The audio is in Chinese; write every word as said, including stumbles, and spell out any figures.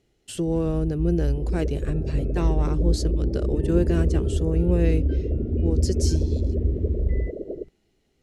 说能不能快点安排到啊或什么的，我就会跟他讲说，因为我自己